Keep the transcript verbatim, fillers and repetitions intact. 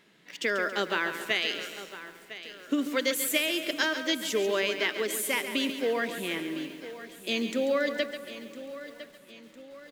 of our faith, who for the sake of the joy that was set before him endured the